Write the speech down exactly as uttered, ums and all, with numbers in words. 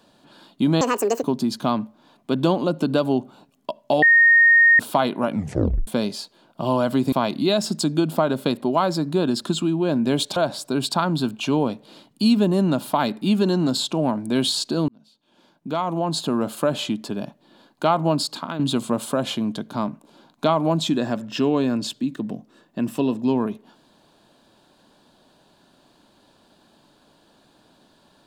You may have had some difficulties come, but don't let the devil all fight right in your face. Oh, everything fight. Yes, it's a good fight of faith, but why is it good? It's because we win. There's rest. There's times of joy. Even in the fight, even in the storm, there's stillness. God wants to refresh you today. God wants times of refreshing to come. God wants you to have joy unspeakable and full of glory.